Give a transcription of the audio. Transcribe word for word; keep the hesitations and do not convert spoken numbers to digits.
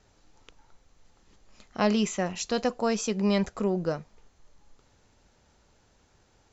алиса что такое сегмент круга